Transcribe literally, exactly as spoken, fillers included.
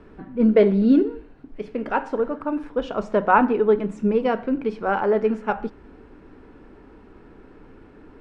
In Berlin. Ich bin gerade zurückgekommen, frisch aus der Bahn, die übrigens mega pünktlich war. Allerdings habe ich